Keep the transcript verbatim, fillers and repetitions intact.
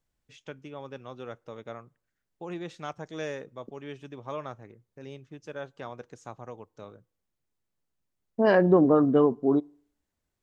পরিবেশটার দিকে আমাদের নজর রাখতে হবে, কারণ পরিবেশ না থাকলে বা পরিবেশ যদি ভালো না থাকে তাহলে ইন ফিউচার আর কি আমাদেরকে সাফারও করতে হবে। হ্যাঁ, একদম। কারণ দেখো,